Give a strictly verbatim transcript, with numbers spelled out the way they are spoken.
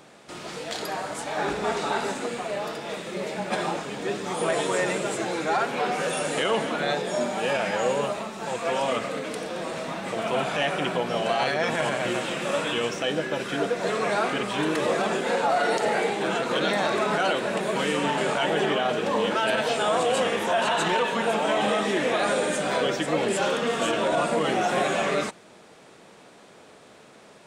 Como é que foi ali em segundo lugar? Eu? É, é eu faltou, faltou um técnico ao meu lado, é. E eu saí da partida, perdi. Cara, foi água de virada. Primeiro eu fui contra o meu amigo, foi segundo. Uma coisa, assim.